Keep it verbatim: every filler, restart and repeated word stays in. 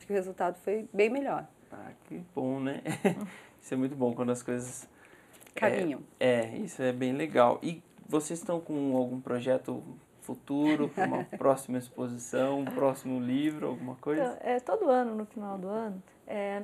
acho que o resultado foi bem melhor. Ah, que bom, né? Isso é muito bom quando as coisas... Caminham. É, é, isso é bem legal. E vocês estão com algum projeto futuro, para uma próxima exposição, um próximo livro, alguma coisa? É, todo ano, no final do ano, é,